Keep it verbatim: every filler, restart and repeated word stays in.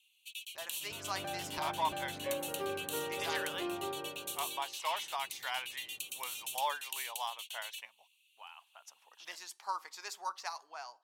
that if things like this happen... I bought those too. Exactly. Did you really? Uh, my star stock strategy was largely a lot of Paris Campbell. Wow, that's unfortunate. This is perfect. So this works out well.